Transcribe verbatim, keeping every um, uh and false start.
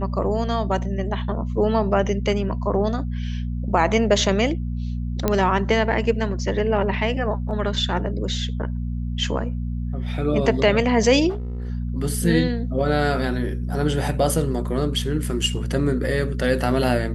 مكرونة، وبعدين اللحمة مفرومة، وبعدين تاني مكرونة، وبعدين بشاميل. ولو عندنا بقى جبنة موتزاريلا ولا حاجة بقوم رش على الوش بقى شوية. طب حلو انت والله. بتعملها زيي؟ بصي، امم. هو انا يعني انا مش بحب اصلا المكرونه بالبشاميل، فمش مهتم بايه بطريقه عملها يعني.